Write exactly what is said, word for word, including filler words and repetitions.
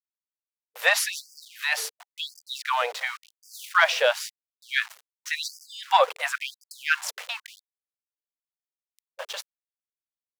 This is this is going to refresh us with today's book is about God's people. Not just